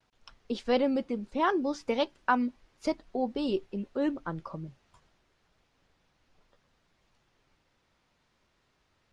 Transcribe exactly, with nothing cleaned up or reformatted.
Ich werde mit dem Fernbus direkt am Z O B in Ulm ankommen.